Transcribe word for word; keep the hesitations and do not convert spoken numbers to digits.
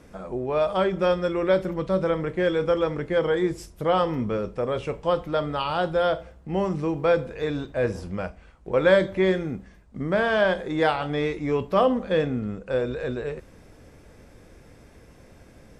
وأيضا الولايات المتحدة الأمريكية، الإدارة الأمريكية، الرئيس ترامب تراشقات لم نعهدها منذ بدء الأزمة. ولكن ما يعني يطمئن